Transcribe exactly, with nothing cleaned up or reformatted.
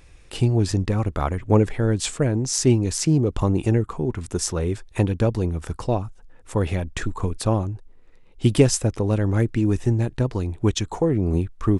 King was in doubt about it. One of Herod's friends, seeing a seam upon the inner coat of the slave, and a doubling of the cloth, for he had two coats on, he guessed that the letter might be within that doubling, which accordingly proved